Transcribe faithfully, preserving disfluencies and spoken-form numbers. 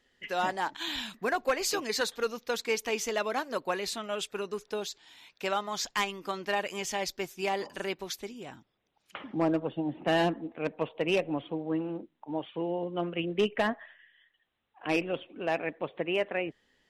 Ana. Bueno, ¿cuáles son esos productos que estáis elaborando? ¿Cuáles son los productos que vamos a encontrar en esa especial repostería? Bueno, pues en esta repostería, como su, como su nombre indica, hay los, la repostería tradicional